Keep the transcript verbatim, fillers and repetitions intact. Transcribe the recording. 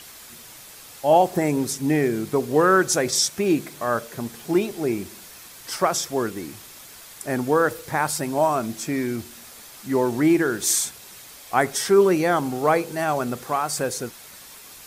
all things new. The words I speak are completely trustworthy and worth passing on to your readers. I truly am right now in the process of